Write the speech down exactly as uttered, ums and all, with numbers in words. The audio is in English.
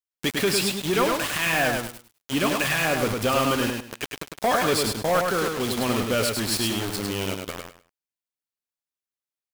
Because you don't have, you don't have a dominant, Parker, listen, Parker was one of the best receivers in the N F L.